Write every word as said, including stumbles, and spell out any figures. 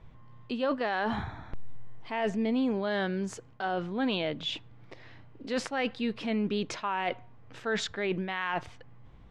Yoga has many limbs of lineage. Just like you can be taught first grade math